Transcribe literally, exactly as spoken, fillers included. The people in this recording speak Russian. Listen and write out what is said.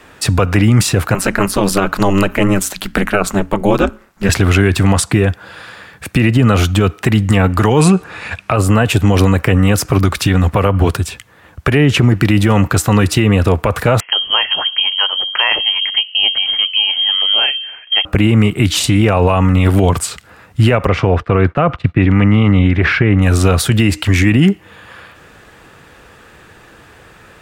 бодримся. В конце концов, за окном наконец-таки прекрасная погода, если вы живете в Москве. Впереди нас ждет три дня гроз, а значит, можно наконец продуктивно поработать. Прежде чем мы перейдем к основной теме этого подкаста, премии эйч си и Alumni Awards. Я прошел второй этап, теперь мнение и решение за судейским жюри.